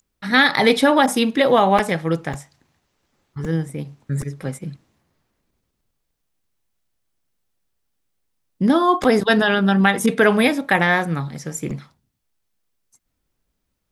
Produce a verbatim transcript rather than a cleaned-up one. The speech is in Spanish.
Ajá, de hecho agua simple o agua hacia frutas. Cosas así. Entonces, pues sí. No, pues bueno, lo normal. Sí, pero muy azucaradas no, eso sí no.